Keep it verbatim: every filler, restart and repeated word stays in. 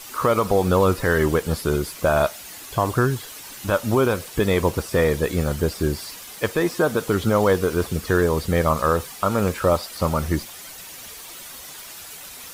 credible military witnesses that Tom Cruise that would have been able to say that, you know, this is, if they said that there's no way that this material is made on Earth, I'm going to trust someone who's